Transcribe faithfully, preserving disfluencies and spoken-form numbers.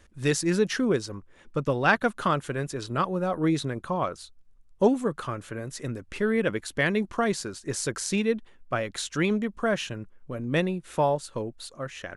This is a truism, but the lack of confidence is not without reason and cause. Overconfidence in the period of expanding prices is succeeded by extreme depression when many false hopes are shattered.